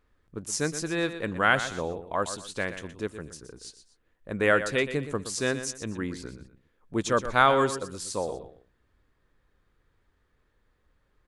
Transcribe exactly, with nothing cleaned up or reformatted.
But sensitive and rational are substantial differences, and they are taken from sense and reason, which are powers of the soul.